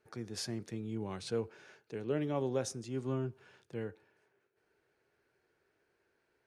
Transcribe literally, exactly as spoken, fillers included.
exactly the same thing you are. So they're learning all the lessons you've learned. They're